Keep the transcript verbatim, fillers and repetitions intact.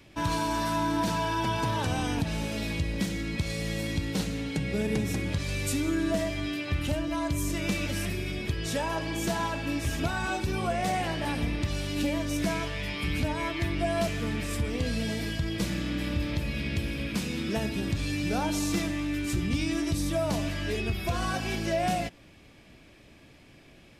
But it's too late, cannot see us. Child inside me smiles away, and I can't stop climbing up and swinging like a lost ship so near the shore in a foggy day.